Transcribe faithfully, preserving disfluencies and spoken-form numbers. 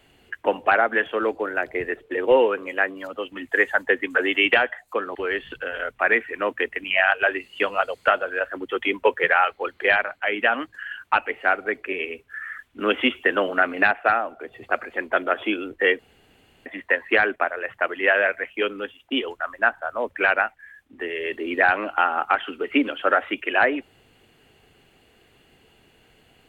comparable solo con la que desplegó en el año dos mil tres antes de invadir Irak, con lo que pues, eh, parece, ¿no?, que tenía la decisión adoptada desde hace mucho tiempo, que era golpear a Irán, a pesar de que no existe, ¿no?, una amenaza, aunque se está presentando así, eh, existencial para la estabilidad de la región. No existía una amenaza, ¿no?, clara de, de Irán a, a sus vecinos. Ahora sí que la hay.